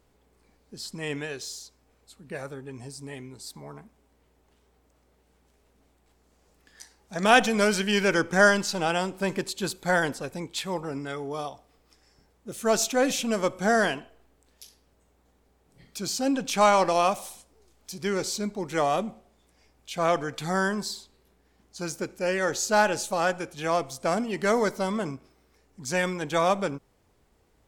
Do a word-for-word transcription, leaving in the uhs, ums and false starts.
this name is, as we're gathered in his name this morning. I imagine those of you that are parents, and I don't think it's just parents, I think children know well, the frustration of a parent to send a child off to do a simple job. Child returns, says that they are satisfied that the job's done. You go with them and examine the job, and